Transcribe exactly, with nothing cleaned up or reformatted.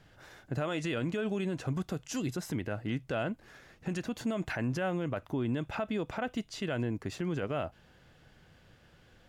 다만 이제 연결고리는 전부터 쭉 있었습니다. 일단 현재 토트넘 단장을 맡고 있는 파비오 파라티치라는 그 실무자가